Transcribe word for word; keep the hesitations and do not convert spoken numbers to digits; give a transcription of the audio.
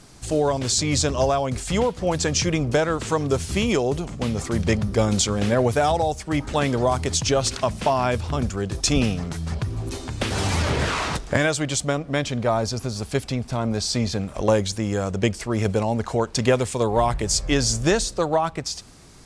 Four on the season, allowing fewer points and shooting better from the field when the three big guns are in there. Without all three playing, the Rockets just a five hundred team. And as we just men mentioned, guys, this is the fifteenth time this season, Legs, the, uh, the big three have been on the court together for the Rockets. Is this the Rockets